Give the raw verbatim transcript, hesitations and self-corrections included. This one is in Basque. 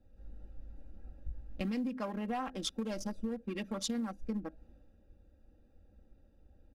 Hemendik aurrera eskura ezazue Firefoxen azken berri.